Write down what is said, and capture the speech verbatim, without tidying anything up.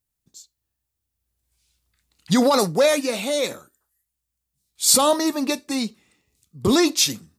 You want to wear your hair. Some even get the bleaching